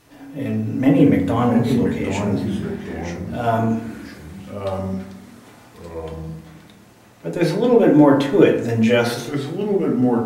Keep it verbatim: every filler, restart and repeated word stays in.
In many McDonald's locations, um, um, um, but there's a little bit more to it than just. There's a little bit more.